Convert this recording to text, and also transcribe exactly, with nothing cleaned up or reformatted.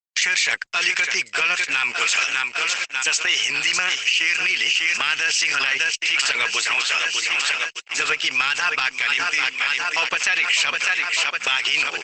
शीर्षक अलिकति गलत नामको छ नामको जस्तै हिन्दीमा शेरनीले माधव सिंहलाई ठीकसँग बुझाउँछ बुझाउँछ जबकि माधा बाघका निम्ति औपचारिक शब्द बाघिन हो